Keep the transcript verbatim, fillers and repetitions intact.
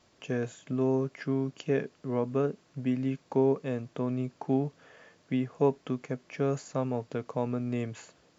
as Loh Choo Kiat Robert Billy Koh and Tony Khoo we hope to capture some of the common names